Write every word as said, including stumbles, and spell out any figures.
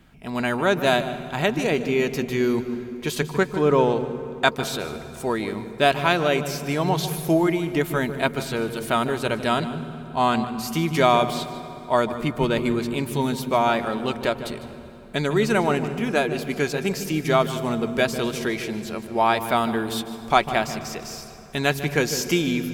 And when I read that, I had the idea to do just a quick little episode for you that highlights the almost forty different episodes of Founders that I've done on Steve Jobs or the people that he was influenced by or looked up to. And the reason I wanted to do that is because I think Steve Jobs is one of the best illustrations of why Founders podcast exists. And that's because Steve